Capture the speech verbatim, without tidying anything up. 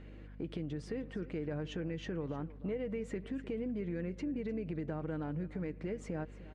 İkincisi, Türkiye ile haşır neşir olan, neredeyse Türkiye'nin bir yönetim birimi gibi davranan hükümetle siyasi